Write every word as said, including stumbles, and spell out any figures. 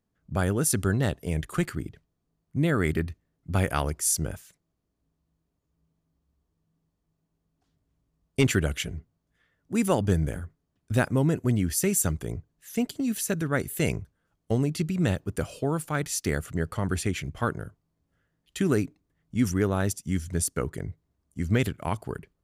by Alyssa Burnett and Quick Read. Narrated by Alex Smith. Introduction. We've all been there. That moment when you say something, thinking you've said the right thing, only to be met with the horrified stare from your conversation partner. Too late, you've realized you've misspoken. You've made it awkward.